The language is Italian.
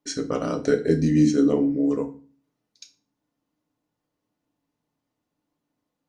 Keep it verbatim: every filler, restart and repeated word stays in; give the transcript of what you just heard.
separate e divise da un muro.